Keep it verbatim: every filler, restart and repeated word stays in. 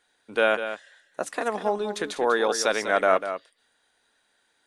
And, uh, that's kind of a whole new tutorial setting that up.